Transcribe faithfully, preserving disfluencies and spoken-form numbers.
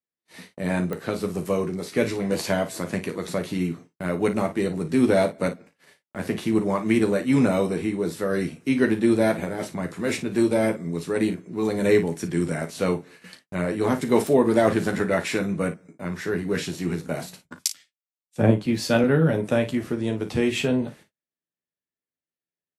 And because of the vote and the scheduling mishaps, I think it looks like he uh, would not be able to do that, but I think he would want me to let you know that he was very eager to do that, had asked my permission to do that, and was ready, willing, and able to do that. So uh, you'll have to go forward without his introduction, but I'm sure he wishes you his best. Thank you, Senator, and thank you for the invitation.